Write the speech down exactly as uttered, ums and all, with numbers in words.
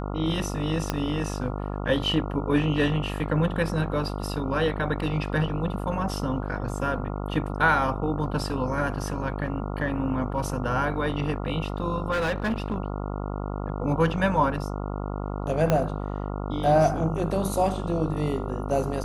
Isso, isso, isso. Aí, tipo, hoje em dia a gente fica muito com esse negócio de celular e acaba que a gente perde muita informação, cara, sabe? Tipo, ah, roubam teu celular, teu celular cai, cai numa poça d'água, aí de repente tu vai lá e perde tudo. É um erro de memórias. É verdade. Ah, Isso. eu tenho sorte de, de- das minhas